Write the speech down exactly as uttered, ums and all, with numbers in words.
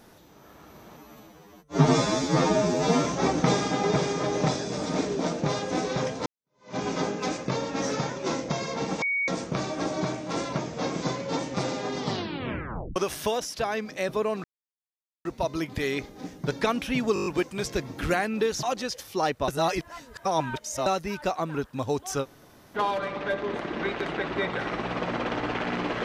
For the first time ever on Republic Day, the country will witness the grandest, largest flypast, Azadi Ka Amrit Mahotsav. Starring Petrus to greet the spectator.